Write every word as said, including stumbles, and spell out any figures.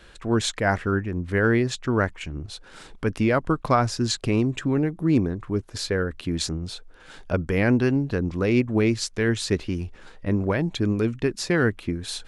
were scattered in various directions, but the upper classes came to an agreement with the Syracusans, abandoned and laid waste their city, and went and lived at Syracuse,